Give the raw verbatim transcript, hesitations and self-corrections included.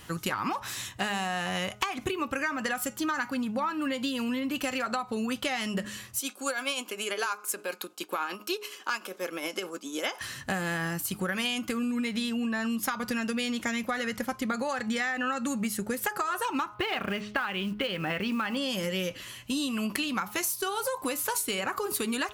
salutiamo, eh, è il primo programma della settimana, quindi buon lunedì, un lunedì che arriva dopo un weekend sicuramente di relax per tutti quanti, anche per me devo dire, eh, sicuramente un lunedì, un, un sabato e una domenica nei quali avete fatto i bagordi, eh, non ho dubbi su questa cosa, ma per restare in tema e rimanere in un clima festoso, questa sera Consuegno la